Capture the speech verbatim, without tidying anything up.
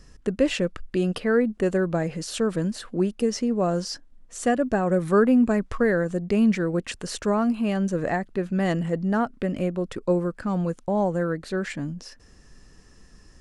The bishop, being carried thither by his servants, weak as he was, set about averting by prayer the danger which the strong hands of active men had not been able to overcome with all their exertions.